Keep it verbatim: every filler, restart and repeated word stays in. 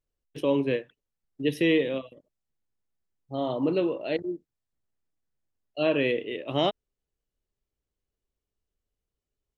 songs है जैसे अ, हाँ मतलब I- अरे हाँ